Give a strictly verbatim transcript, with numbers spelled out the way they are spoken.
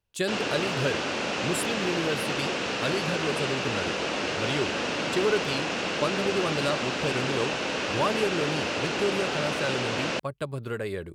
చంద్ అలీఘర్ ముస్లిం university, అలీఘర్లో చదువుకున్నాడు మరియు చివరకు పంతొమ్మిది వందల ముప్పై రెండులో గ్వాలియర్లోని విక్టోరియా కళాశాల నుండి పట్టభద్రుడయ్యాడు.